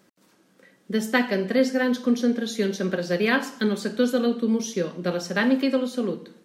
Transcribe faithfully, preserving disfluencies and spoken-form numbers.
Destaquen tres grans concentracions empresarials en els sectors de l'automoció, de la ceràmica i de la salut.